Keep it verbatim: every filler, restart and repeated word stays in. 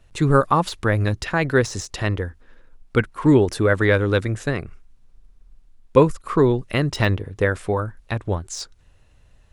To her offspring, a tigress is tender, but cruel to every other living thing. Both cruel and tender, therefore, at once.